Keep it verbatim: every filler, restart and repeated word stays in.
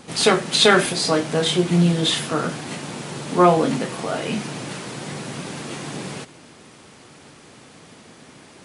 sur surface like this you can use for rolling the clay.